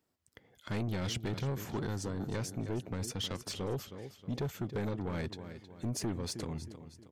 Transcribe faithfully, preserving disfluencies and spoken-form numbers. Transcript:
Ein Jahr später fuhr er seinen ersten Weltmeisterschaftslauf, wieder für Bernard White, in Silverstone.